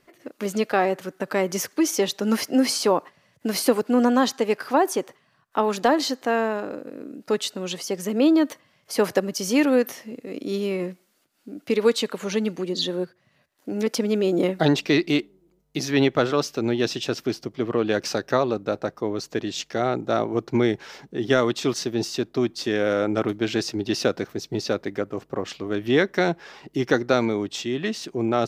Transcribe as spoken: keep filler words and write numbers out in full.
возникает вот такая дискуссия, что ну, ну все, ну все, вот ну на наш-то век хватит, а уж дальше-то точно уже всех заменят, все автоматизируют, и переводчиков уже не будет живых. Но тем не менее. Анечка, и извини, пожалуйста, но я сейчас выступлю в роли аксакала, да, такого старичка, да, вот мы, я учился в институте на рубеже семидесятых-восьмидесятых годов прошлого века, и когда мы учились, у нас